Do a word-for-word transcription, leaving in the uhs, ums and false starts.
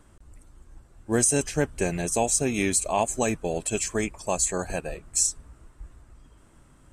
Rizatriptan is also used off-label to treat cluster headaches.